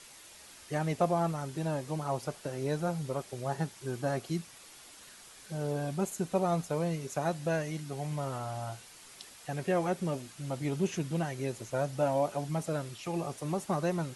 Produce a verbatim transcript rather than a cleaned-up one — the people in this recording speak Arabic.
يعني طبعا عندنا جمعة وسبت أجازة، ده رقم واحد ده أكيد. آه، بس طبعا ثواني ساعات بقى إيه اللي هم، يعني في أوقات ما ما بيرضوش يدونا أجازة ساعات بقى، أو أو مثلا الشغل، أصل المصنع دايما